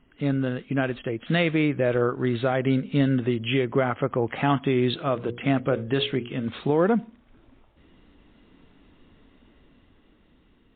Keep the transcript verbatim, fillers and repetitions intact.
in the United States Navy that are residing in the geographical counties of the Tampa District in Florida.